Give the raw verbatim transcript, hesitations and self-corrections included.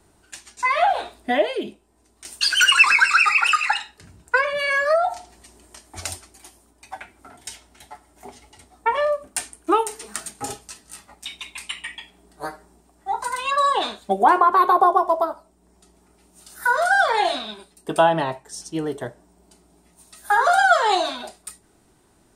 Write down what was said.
Hey! Goodbye, Max. See you later.